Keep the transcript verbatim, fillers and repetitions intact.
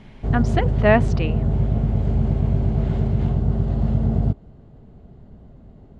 I'm so thirsty.